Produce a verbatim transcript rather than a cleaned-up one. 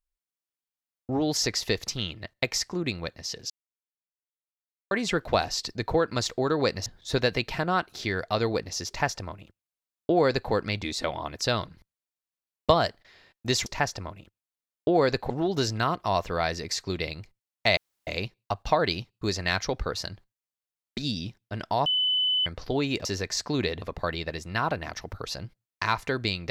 Rule six fifteen, excluding witnesses. Parties request the court must order witnesses so that they cannot hear other witnesses' testimony, or the court may do so on its own. But this testimony, or the rule does not authorize excluding A, a party who is a natural person, B, an officer or employee is excluded of a party that is not a natural person after being